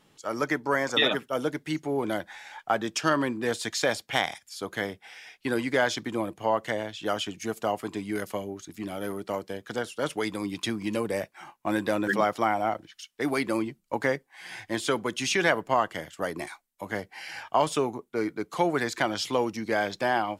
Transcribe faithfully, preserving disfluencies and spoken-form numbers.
So I look at brands, I yeah. look at I look at people, and I, I determine their success paths, okay? You know, you guys should be doing a podcast. Y'all should drift off into U F Os if you not ever thought that, because that's that's waiting on you too. You know that on the down the fly flying objects. They waiting on you, okay? And so, but you should have a podcast right now, okay? Also, the, the COVID has kind of slowed you guys down